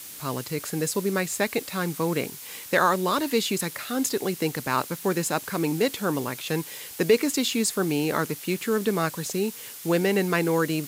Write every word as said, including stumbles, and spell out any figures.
politics, and this will be my second time voting. There are a lot of issues I constantly think about before this upcoming midterm election. The biggest issues for me are the future of democracy, women and minority